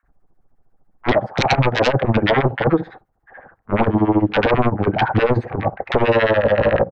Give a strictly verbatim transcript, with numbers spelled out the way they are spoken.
بصراحة بدأت من اللي هو الدرس والتدرج والأحداث وبعد كده